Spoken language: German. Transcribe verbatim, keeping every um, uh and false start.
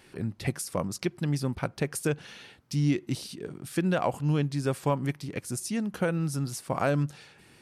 in Textform. Es gibt nämlich so ein paar Texte, die ich finde auch nur in dieser Form wirklich existieren können. Sind es vor allem